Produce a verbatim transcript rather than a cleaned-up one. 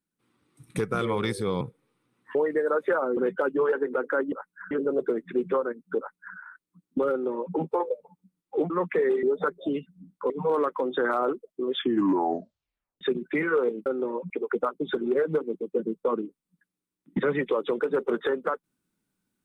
¿Qué tal, Mauricio? Muy bien, gracias. Esta lluvia que está cayendo en nuestro distrito de Aventura. Bueno, un poco, uno que ellos aquí, como la concejal, no sentido de lo que, lo que está sucediendo en nuestro territorio. Esa situación que se presenta